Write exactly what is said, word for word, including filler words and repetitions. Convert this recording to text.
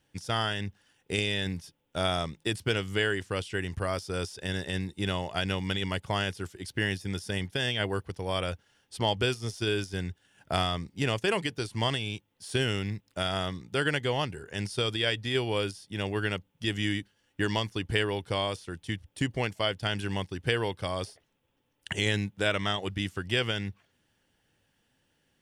sign, and um, it's been a very frustrating process. And, and, you know, I know many of my clients are experiencing the same thing. I work with a lot of small businesses, and, um, you know, if they don't get this money soon, um, they're going to go under. And so the idea was, you know, we're going to give you your monthly payroll costs, or two, two point five times your monthly payroll costs, and that amount would be forgiven